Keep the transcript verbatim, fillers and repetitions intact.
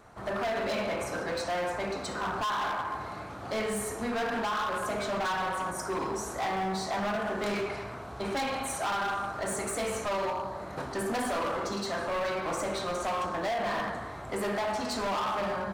the code of ethics with which they're expected to comply, is we work a lot with sexual violence in schools, and, and one of the big effects of a successful dismissal of a teacher for rape or sexual assault of a learner is that that teacher will often